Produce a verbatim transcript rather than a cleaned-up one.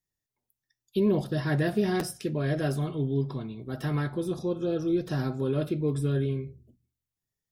این نقطه هدفی هست که باید از آن عبور کنیم و تمرکز خود را روی تحولاتی بگذاریم